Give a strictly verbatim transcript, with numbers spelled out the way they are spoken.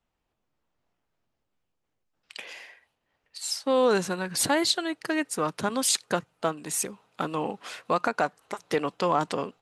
そうですね。なんか最初のいっかげつは楽しかったんですよ。あの、若かったっていうのと、あと、